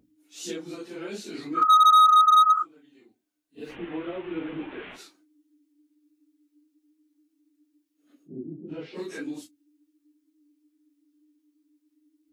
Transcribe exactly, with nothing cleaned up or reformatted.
Si elle vous intéresse, je vous mets sur la vidéo. Et à ce moment-là, vous avez mon texte. La choc annonce